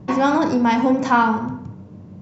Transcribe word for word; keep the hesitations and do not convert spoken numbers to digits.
is well known in my hometown